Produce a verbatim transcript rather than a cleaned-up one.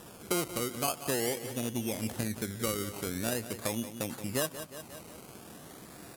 Also, that door is going to be getting tons of loads, so now is the point, thank you, sir.